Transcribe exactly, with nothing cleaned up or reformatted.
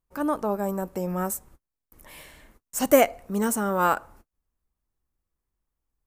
他の動画になっています。さて、皆さんは